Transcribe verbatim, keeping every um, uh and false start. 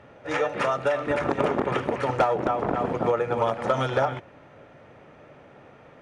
അധികം പ്രാധാന്യം കൊടുക്കുന്നുണ്ടാവും ഫുട്ബോളിന് മാത്രമല്ല.